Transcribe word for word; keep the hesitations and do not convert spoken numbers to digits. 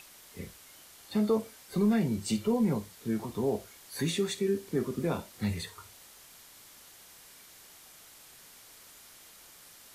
ちゃんとその前に自灯明ということを推奨しているということではないでしょうか。